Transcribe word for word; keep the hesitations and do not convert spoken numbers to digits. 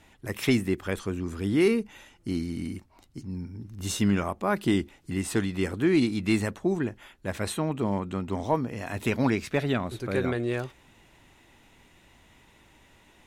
la crise des prêtres ouvriers, il, il ne dissimulera pas qu'il est solidaire d'eux, il, il désapprouve la, la façon dont, dont, dont Rome interrompt l'expérience. De quelle manière ?